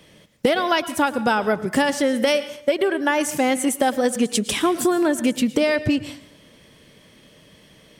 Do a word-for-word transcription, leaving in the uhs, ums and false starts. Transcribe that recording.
They don't like to talk about repercussions. They they do the nice fancy stuff. Let's get you counseling. Let's get you therapy.